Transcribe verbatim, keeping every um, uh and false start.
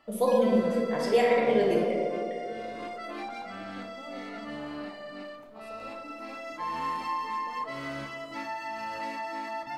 بفضل الله عشان هي حاجه حلوه جدا.